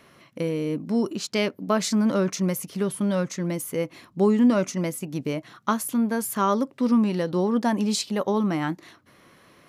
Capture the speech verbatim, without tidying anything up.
Ee, bu işte başının ölçülmesi, kilosunun ölçülmesi, boyunun ölçülmesi gibi aslında sağlık durumuyla doğrudan ilişkili olmayan